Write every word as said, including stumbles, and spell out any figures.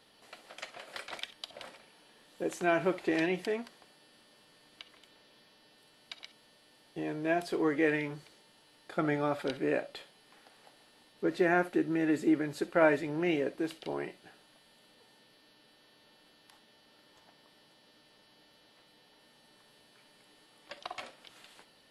that's not hooked to anything. And that's what we're getting coming off of it. Which I have to admit is even surprising me at this point.